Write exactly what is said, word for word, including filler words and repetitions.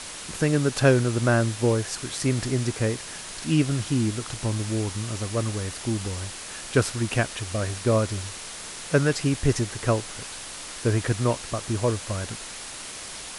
something in the tone of the man's voice which seemed to indicate that even he looked upon the warden as a runaway schoolboy, just recaptured by his guardian, and that he pitied the culprit, though he could not but be horrified at